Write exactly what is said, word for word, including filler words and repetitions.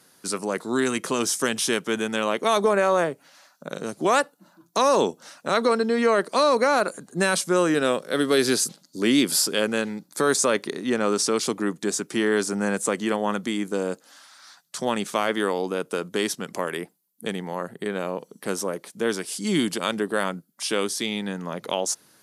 of like really close friendship, and then they're like, oh, I'm going to L A. Uh, like, what? Oh, I'm going to New York. Oh, God, Nashville, you know, everybody just leaves. And then first, like, you know, the social group disappears, and then it's like you don't want to be the twenty-five-year-old at the basement party anymore, you know, because, like, there's a huge underground show scene and, like, all